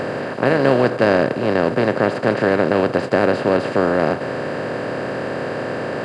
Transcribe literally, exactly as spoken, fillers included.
I don't know what the, you know, being across the country, I don't know what the status was for uh,